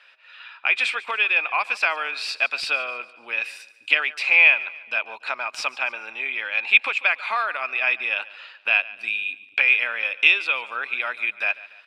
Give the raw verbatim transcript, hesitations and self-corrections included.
I just recorded an Office Hours episode with Gary Tan that will come out sometime in the new year, and he pushed back hard on the idea that the Bay Area is over. He argued that